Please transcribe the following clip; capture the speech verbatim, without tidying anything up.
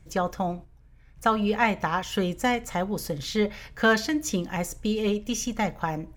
交通。遭遇爱达水灾财务损失，可申请 S B A 低息贷款。